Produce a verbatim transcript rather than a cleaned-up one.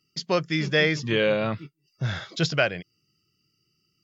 Facebook these days. Yeah. Just about any.